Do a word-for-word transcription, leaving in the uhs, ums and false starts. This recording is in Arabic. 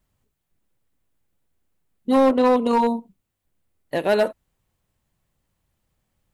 نو نو نو. غلط.